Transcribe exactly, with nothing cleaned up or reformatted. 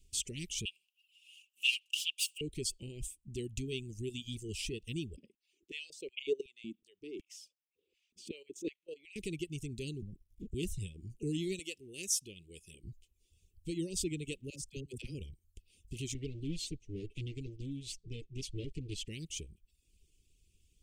distraction that keeps focus off they're doing really evil shit anyway. They also alienate their base. So it's like, well, you're not going to get anything done with him, or you're going to get less done with him, but you're also going to get less done without him, because you're going to lose support and you're going to lose the, this welcome distraction.